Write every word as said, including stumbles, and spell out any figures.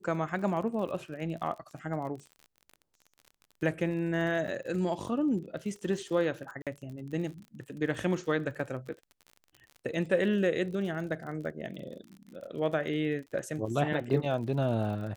كما حاجة معروفة، هو القصر العيني أ- أكتر حاجة معروفة. لكن آه، مؤخرا بيبقى في ستريس شوية في الحاجات، يعني الدنيا بت- بيرخموا شوية الدكاترة وكده. انت ايه ال- ايه الدنيا عندك عندك يعني الوضع ايه؟ تقسيمة والله احنا سنينك ايه الدنيا وكده؟ عندنا